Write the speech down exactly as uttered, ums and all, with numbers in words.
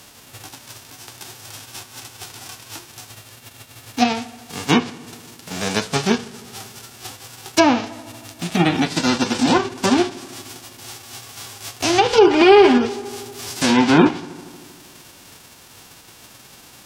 Mm-hmm. And then this was it. You can mix it a little bit more for me. I'm making glue. Sending glue?